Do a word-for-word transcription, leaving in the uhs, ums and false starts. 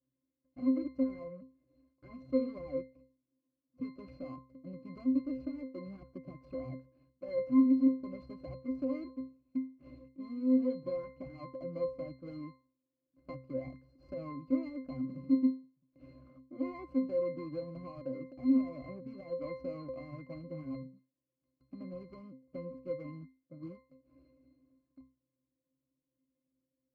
every time I say like, take a shot. And if you don't take a shot, then you have to text your ex. By the time you finish this episode, you will black out and most likely fuck your ex. So you're welcome. What else is there to do during the holidays? Anyway, I hope you guys also are going to have an amazing Thanksgiving week.